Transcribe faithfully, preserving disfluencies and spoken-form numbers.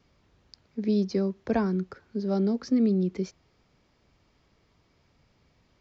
видео пранк звонок знаменитости